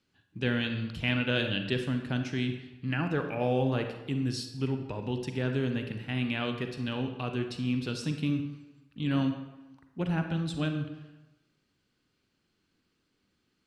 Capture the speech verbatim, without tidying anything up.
they're in Canada, in a different country. Now they're all like in this little bubble together and they can hang out, get to know other teams. I was thinking, you know, what happens when